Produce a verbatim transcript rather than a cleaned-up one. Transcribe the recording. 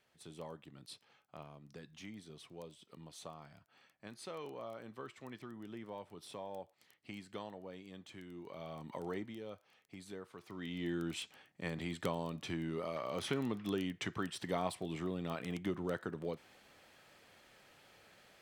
his arguments um, that Jesus was a Messiah. And so uh, in verse twenty-three, we leave off with Saul. He's gone away into um, Arabia. He's there for three years, and he's gone to, uh, assumedly, to preach the gospel. There's really not any good record of what